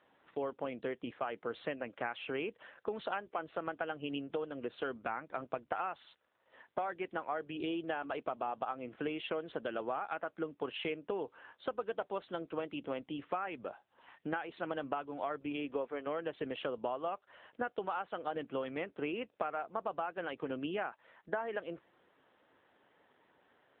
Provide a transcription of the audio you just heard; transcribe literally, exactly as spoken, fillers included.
four point three five percent ang cash rate kung saan pansamantalang hininto ng Reserve Bank ang pagtaas. Target ng R B A na maipababa ang inflation sa dalawa at tatlong porsyento sa pagtatapos ng twenty twenty-five. Nais naman ng bagong R B A Governor na si Michelle Bullock na tumaas ang unemployment rate para mababagal ang ekonomiya dahil ang